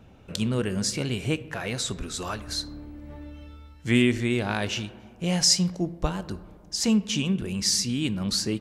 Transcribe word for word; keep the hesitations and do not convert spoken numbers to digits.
A ignorância lhe recaia sobre os olhos. Vive e age, é assim culpado, sentindo em si não sei